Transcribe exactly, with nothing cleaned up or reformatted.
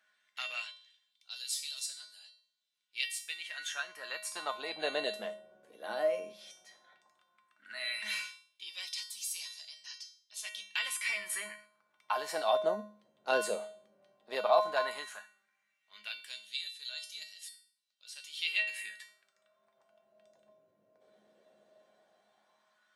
Aber alles fiel auseinander. Jetzt bin ich anscheinend der letzte noch lebende Minuteman. Vielleicht... Nee. Die Welt hat sich sehr verändert. Es ergibt alles keinen Sinn. Alles in Ordnung? Also, wir brauchen deine Hilfe. Und dann können wir vielleicht dir helfen. Was hat dich hierher geführt?